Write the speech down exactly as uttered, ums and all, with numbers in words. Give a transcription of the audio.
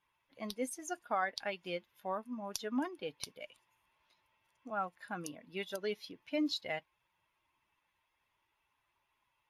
And this is a card I did for Mojo Monday today. Well, come here. Usually if you pinch that,